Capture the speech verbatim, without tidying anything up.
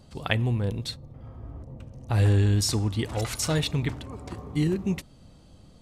So, einen Moment. Also, die Aufzeichnung gibt irgendwie